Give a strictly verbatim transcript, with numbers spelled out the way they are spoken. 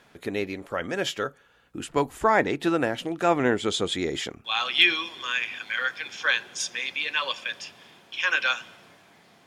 the Canadian Prime Minister, who spoke Friday to the National Governors Association. While you, my American friends, may be an elephant, Canada